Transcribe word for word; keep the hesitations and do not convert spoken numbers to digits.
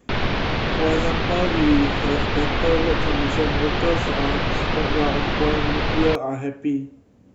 For example, we have better work condition workers are not well employed and happier are happy